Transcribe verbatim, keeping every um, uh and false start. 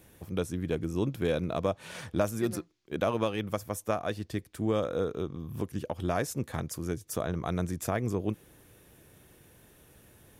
hoffen, dass sie wieder gesund werden. Aber lassen Sie uns genau. darüber reden, was, was da Architektur äh, wirklich auch leisten kann, zusätzlich zu allem anderen. Sie zeigen so rund